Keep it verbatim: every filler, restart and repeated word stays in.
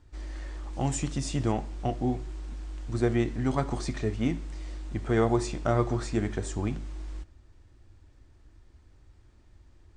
Ensuite, ici dans, en haut, vous avez le raccourci clavier. Il peut y avoir aussi un raccourci avec la souris.